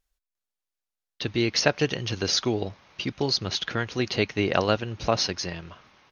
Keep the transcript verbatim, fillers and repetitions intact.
To be accepted into the school, pupils must currently take the eleven plus exam.